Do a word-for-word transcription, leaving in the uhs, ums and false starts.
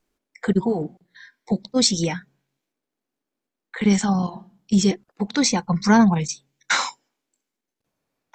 그리고 복도식이야. 그래서 이제 복도식 약간 불안한 거 알지?